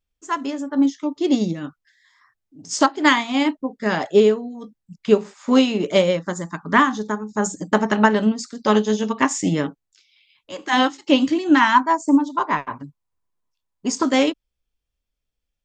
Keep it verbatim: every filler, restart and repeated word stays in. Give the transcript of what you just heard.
sabia exatamente o que eu queria. Só que na época eu que eu fui, eh, fazer a faculdade, eu estava faze estava trabalhando no escritório de advocacia. Então eu fiquei inclinada a ser uma advogada. Estudei